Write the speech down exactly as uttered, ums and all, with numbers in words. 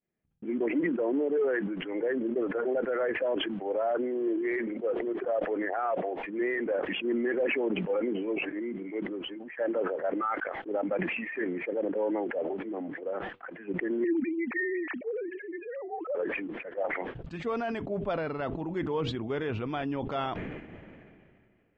nzvimbo zhinji dzaunorevaidzo dzonga inzvimbo dzatanga takaisa zvibhorani uye nzvimbo dzinoti apo neapo tinoenda tichinemeka sure zvibhorani zvino zviri munzvimbo idzo zviri kushanda zvakanaka kuramba tichisevhisa kana taona kuti hakusina mvura chinhu chakafa. Tichiona nekupararira kuri kuitawo zvirwere zvemanyoka.